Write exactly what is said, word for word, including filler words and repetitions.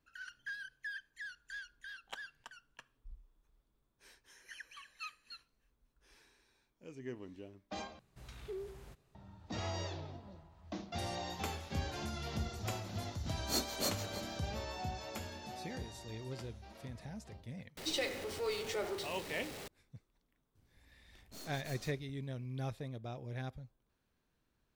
That's a good one, John. Seriously, it was a fantastic game. Check before you travel to... Okay. I, I take it you know nothing about what happened?